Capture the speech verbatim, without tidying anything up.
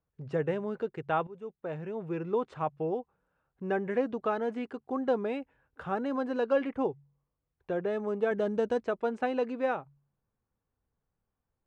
जॾहिं मूं हिक किताब जो पहिरियों विर्लो छापो नंढिड़े दुकान जी हिक कुंड में ख़ाने मंझि लॻलु ॾिठो, तॾहिं मुंहिंजा ॾंद त चपनि सां ई लॻी विया।